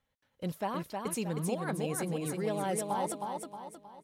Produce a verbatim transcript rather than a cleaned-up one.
In fact, In fact it's even it's more even amazing when you realize all the, all the, all the, all the